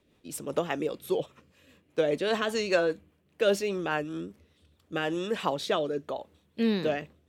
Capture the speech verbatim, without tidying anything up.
什么都还没有做。对，就是它是一个个性蛮蛮好笑的狗。嗯，对。